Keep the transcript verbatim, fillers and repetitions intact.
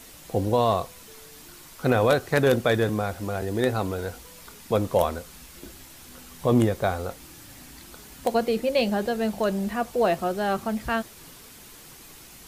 ผมก็ขนาดว่าแค่เดินไปเดินมาธรรมดายังไม่ได้ทำเลยนะวันก่อนอ่ะก็มีอาการแล้วปกติพี่เน่งเขาจะเป็นคนถ้าป่วยเขาจะค่อนข้าง